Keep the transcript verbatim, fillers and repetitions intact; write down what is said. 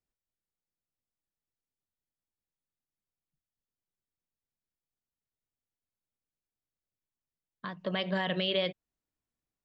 हाँ तो मैं घर में ही रह